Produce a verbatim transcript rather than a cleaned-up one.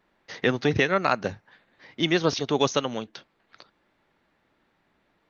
Eu não tô entendendo nada. E mesmo assim eu tô gostando muito.